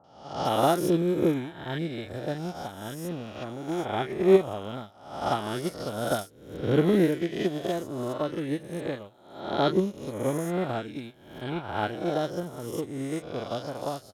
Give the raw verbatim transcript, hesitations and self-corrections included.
आणि लेखकांनी सामान्य लोकांमध्ये राष्ट्रीय भावना, सामाजिक समता, धर्मनिरपेक्ष विचार उमटवण्याचा यत्न केला. तातूंत सुब्रमण्य भारती आणि भारतीदासन हांचो उल्लेख करपासारको आसा.